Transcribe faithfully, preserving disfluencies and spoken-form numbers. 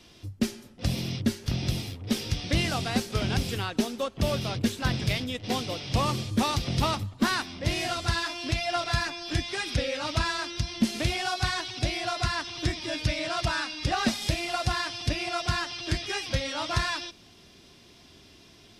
Béla ebből nem csinált gondot, tolta a kislány, csak ennyit mondott. Ha, ha, ha, ha! Béla bá, Béla bá, trükkös Béla bá! Béla bá, Béla bá, trükkös Béla bá! Jaj, Béla bá, Béla bá, trükkös Béla bá!